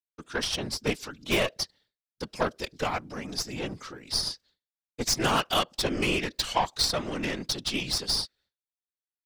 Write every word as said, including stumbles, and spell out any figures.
for Christians, they forget the part that God brings the increase. It's not up to me to talk someone into Jesus.